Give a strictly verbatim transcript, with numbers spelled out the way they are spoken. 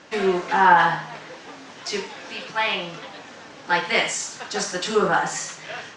to uh, to be playing like this, just the two of us.